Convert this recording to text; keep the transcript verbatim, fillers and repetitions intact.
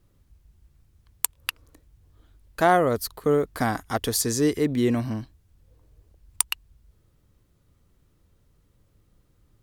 Carrot koro ka atosodze ebien ho.